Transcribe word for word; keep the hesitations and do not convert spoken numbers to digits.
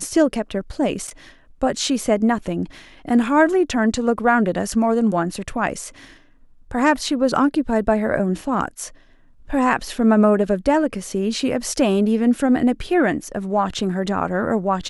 still kept her place, but she said nothing, and hardly turned to look round at us more than once or twice. Perhaps she was occupied by her own thoughts. Perhaps from a motive of delicacy she abstained even from an appearance of watching her daughter or watching